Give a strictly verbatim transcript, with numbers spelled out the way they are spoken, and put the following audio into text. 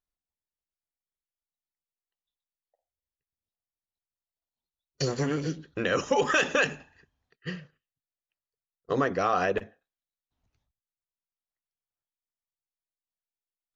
No. Oh my God.